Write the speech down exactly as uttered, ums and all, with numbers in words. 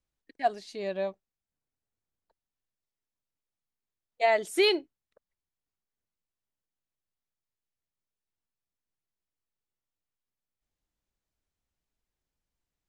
Çalışıyorum. Gelsin.